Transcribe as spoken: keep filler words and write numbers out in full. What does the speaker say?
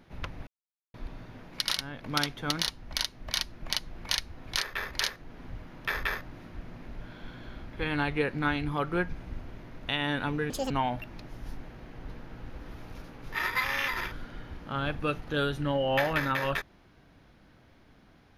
Alright, my turn. Okay, and I get nine hundred, and I'm gonna no. Alright, but there was no all, and I lost.